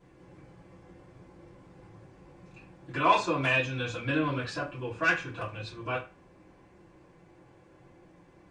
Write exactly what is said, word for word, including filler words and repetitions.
You could also imagine there's a minimum acceptable fracture toughness of about